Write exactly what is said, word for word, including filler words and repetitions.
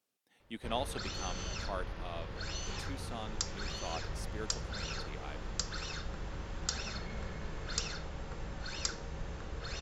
You can also become part of the Tucson New Thought spiritual community.